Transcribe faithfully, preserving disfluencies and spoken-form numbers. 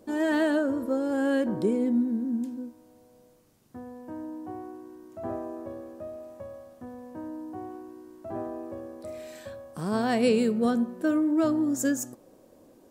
ever dim. I want the roses